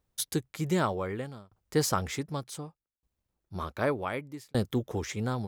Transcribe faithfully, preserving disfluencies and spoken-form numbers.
तुका कितें आवडलें ना तें सांगशीत मातसो? म्हाकाय वायट दिसलें तूं खोशी ना म्हूण.